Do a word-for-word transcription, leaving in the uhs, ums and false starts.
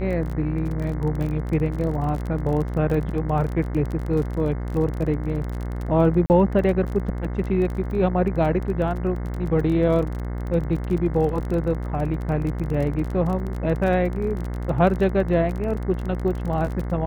दिल्ली में घूमेंगे फिरेंगे, वहाँ का बहुत सारे जो मार्केट प्लेसेस है उसको एक्सप्लोर करेंगे। और भी बहुत सारी अगर कुछ अच्छी चीज़ें, क्योंकि हमारी गाड़ी तो जान रहे हो कितनी बड़ी है और डिक्की भी बहुत ज़्यादा खाली खाली सी जाएगी, तो हम ऐसा है कि हर जगह जाएंगे और कुछ ना कुछ वहाँ से सामान